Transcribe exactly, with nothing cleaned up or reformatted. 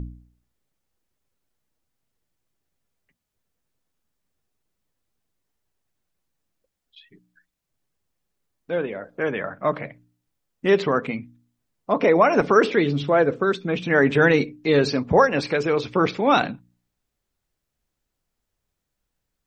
There they are. There they are. Okay. It's working. Okay. One of the first reasons why the first missionary journey is important is because it was the first one.